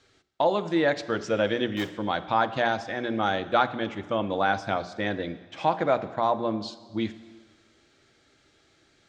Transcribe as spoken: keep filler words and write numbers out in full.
All of the experts that I've interviewed for my podcast and in my documentary film, The Last House Standing, talk about the problems we